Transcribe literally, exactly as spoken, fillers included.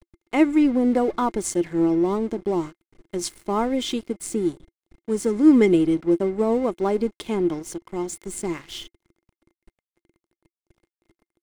Every window opposite her along the block, as far as she could see, was illuminated with a row of lighted candles across the sash.